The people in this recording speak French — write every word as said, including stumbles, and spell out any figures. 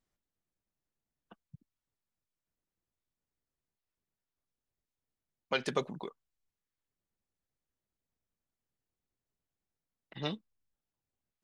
Elle était pas cool, quoi. Mhm.